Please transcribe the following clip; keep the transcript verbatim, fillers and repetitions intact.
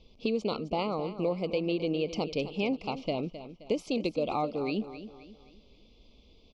He was not bound, nor had they made any attempt to handcuff him. This seemed a good augury.